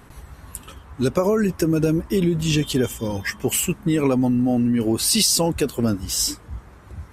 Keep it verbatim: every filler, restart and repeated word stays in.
La parole est à Madame Élodie Jacquier-Laforge, pour soutenir l'amendement numéro six cent quatre-vingt-dix.